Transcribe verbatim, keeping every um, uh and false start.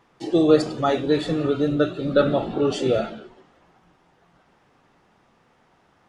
East-to-west migration within the Kingdom of Prussia.